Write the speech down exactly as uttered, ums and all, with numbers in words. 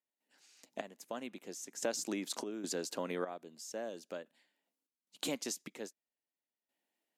And it's funny because success leaves clues, as Tony Robbins says, but you can't just because